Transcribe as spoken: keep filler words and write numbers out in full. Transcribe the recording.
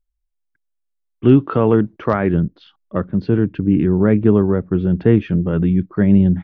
Blue-colored tridents are considered to be irregular representation by the Ukrainian